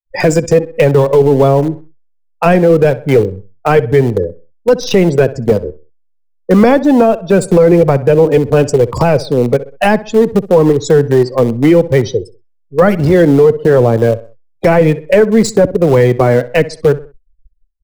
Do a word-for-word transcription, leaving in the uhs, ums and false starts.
hesitant and or overwhelmed? I know that feeling. I've been there. Let's change that together. Imagine not just learning about dental implants in a classroom, but actually performing surgeries on real patients right here in North Carolina, guided every step of the way by our expert